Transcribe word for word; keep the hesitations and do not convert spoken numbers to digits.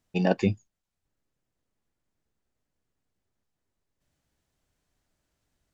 Imagínate.